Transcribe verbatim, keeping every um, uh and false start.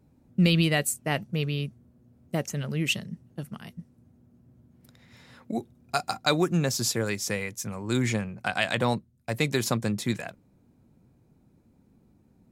maybe that's that maybe that's an illusion of mine. Well, I, I wouldn't necessarily say it's an illusion. I, I don't. I think there's something to that.